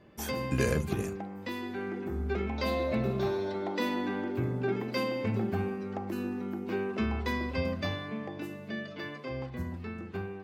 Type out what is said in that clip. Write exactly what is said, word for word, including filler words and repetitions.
Lövgren.